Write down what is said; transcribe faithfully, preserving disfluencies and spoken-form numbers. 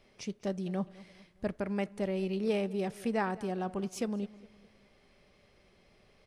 cittadino per permettere i rilievi affidati alla Polizia Municipale